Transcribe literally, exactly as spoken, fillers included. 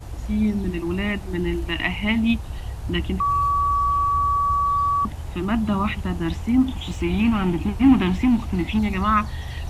كتير من الولاد من الأهالي، لكن في مادة واحدة درسين خصوصيين عند اتنين مدرسين مختلفين يا جماعة،